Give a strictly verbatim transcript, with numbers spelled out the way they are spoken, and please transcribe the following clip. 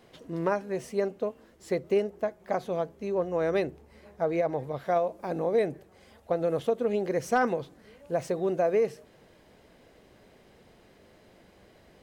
más de ciento setenta casos activos nuevamente. Habíamos bajado a noventa. Cuando nosotros ingresamos la segunda vez